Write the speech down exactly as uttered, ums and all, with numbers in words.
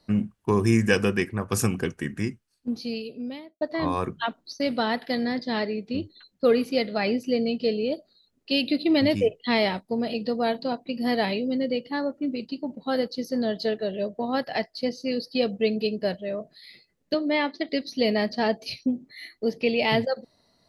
को ही ज्यादा देखना पसंद करती थी। जी, मैं पता है और आपसे बात करना चाह रही थी, थोड़ी सी एडवाइस लेने के लिए, कि क्योंकि मैंने जी। देखा है आपको, मैं एक दो बार तो आपके घर आई हूँ, मैंने देखा है आप अपनी बेटी को बहुत अच्छे से नर्चर कर रहे हो, बहुत अच्छे से उसकी अपब्रिंगिंग कर रहे हो। तो मैं आपसे टिप्स लेना चाहती हूँ उसके लिए, एज अ